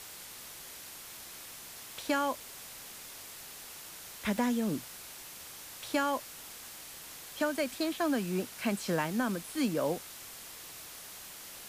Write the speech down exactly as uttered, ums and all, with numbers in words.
飘，漂う，飘，飘在天上的云看起来那么自由。